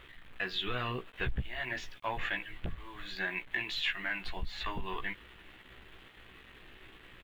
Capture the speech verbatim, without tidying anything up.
As well, the pianist often improves an instrumental solo in